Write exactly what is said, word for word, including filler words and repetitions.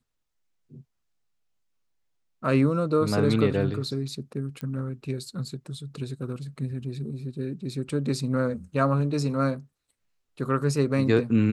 Hay uno, dos, Más tres, cuatro, cinco, minerales. seis, siete, ocho, nueve, diez, once, doce, trece, catorce, quince, dieciséis, diecisiete, dieciocho, diecinueve. Ya vamos en diecinueve. Yo creo que sí hay Yo, veinte. mm,